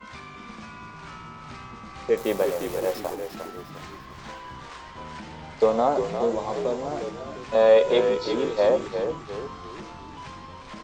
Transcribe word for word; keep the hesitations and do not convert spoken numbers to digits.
City बनी है ऐसा। तो ना तो वहाँ पर ना एक झील है,